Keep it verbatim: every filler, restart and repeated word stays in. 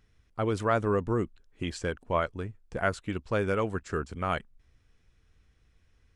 "I was rather a brute," he said quietly, "to ask you to play that overture tonight."